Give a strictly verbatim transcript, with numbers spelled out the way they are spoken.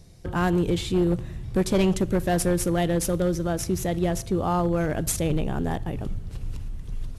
On the issue pertaining to Professor Zeleta, so those of us who said yes to all were abstaining on that item.